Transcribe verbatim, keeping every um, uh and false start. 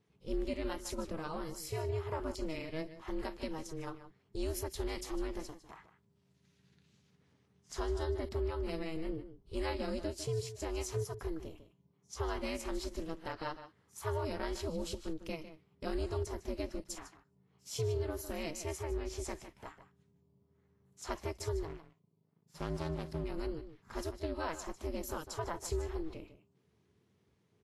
임기를 마치고 돌아온 수연이 할아버지 내외를 반갑게 맞으며 이웃사촌의 정을 다졌다. 전 전 대통령 내외는 이날 여의도 취임식장에 참석한 뒤 청와대에 잠시 들렀다가 상호 열한 시 오십 분께 연희동 자택에 도착, 시민으로서의 새 삶을 시작했다. 자택 첫날, 전 전 대통령은 가족들과 자택에서 첫 아침을 한 뒤